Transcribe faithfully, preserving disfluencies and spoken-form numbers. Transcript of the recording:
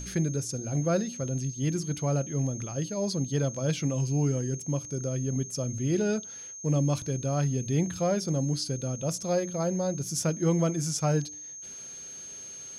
Ich finde das dann langweilig, weil dann sieht jedes Ritual halt irgendwann gleich aus und jeder weiß schon auch so, ja, jetzt macht er da hier mit seinem Wedel und dann macht er da hier den Kreis und dann muss der da das Dreieck reinmalen. Das ist halt, irgendwann ist es halt